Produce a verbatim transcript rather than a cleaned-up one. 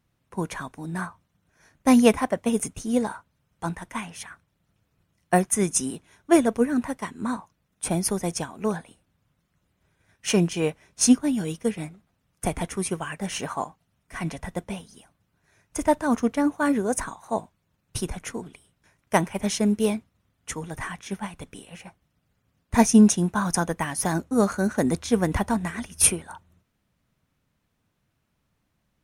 不吵不闹，半夜他把被子踢了，帮他盖上，而自己为了不让他感冒，蜷缩在角落里。甚至习惯有一个人在他出去玩的时候看着他的背影，在他到处沾花惹草后替他处理，赶开他身边除了他之外的别人。他心情暴躁的打算恶狠狠地质问他到哪里去了。